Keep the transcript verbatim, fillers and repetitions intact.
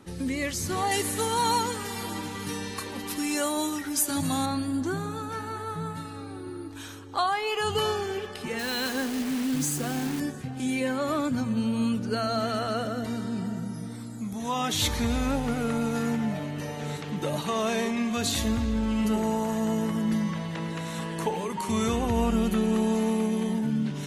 Bir sayfa kopuyor zamandan, ayrılırken sen yanımda. Bu aşkın daha en başından korkuyordum.